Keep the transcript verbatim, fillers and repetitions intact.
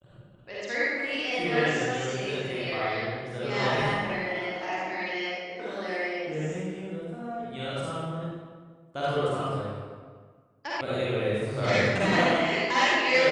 But it's very pretty and You guys also enjoyed the sitting there. campfire, is that Yeah, I right? have heard it, I've heard it, it's hilarious. Lighting the fire you know that song, Emily? That's what it sounds like. Okay. But anyways, I'm sorry. I don't hear